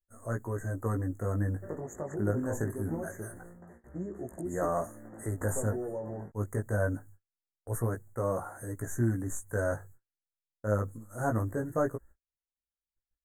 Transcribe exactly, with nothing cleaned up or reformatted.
aikuiseen toimintaan, niin kyllä minä sen ymmärrän. Ja ei tässä voi ketään osoittaa eikä syyllistää. Hän on tehnyt aika